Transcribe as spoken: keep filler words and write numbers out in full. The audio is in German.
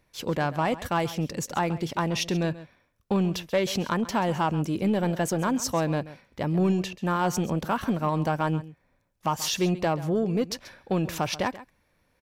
oder weitreichend ist eigentlich eine Stimme und welchen Anteil haben die inneren Resonanzräume, der Mund-, Nasen- und Rachenraum daran? Was schwingt da wo mit und verstärkt